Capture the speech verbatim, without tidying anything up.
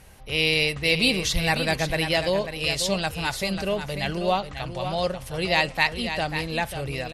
Eh, de virus en la red de alcantarillado eh, son la zona centro, Benalúa, Campoamor, Florida Alta y también la Florida.